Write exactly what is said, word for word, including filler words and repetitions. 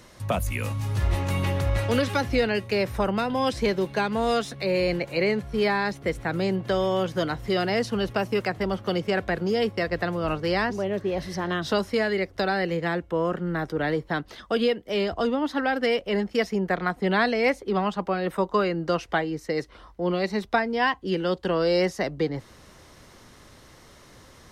Espacio. Un espacio en el que formamos y educamos en herencias, testamentos, donaciones. Un espacio que hacemos con Iciar Pernía. Iciar, ¿qué tal? Muy buenos días. Buenos días, Susana. Socia directora de Legal por Naturaliza. Oye, eh, hoy vamos a hablar de herencias internacionales y vamos a poner el foco en dos países. Uno es España y el otro es Venezuela.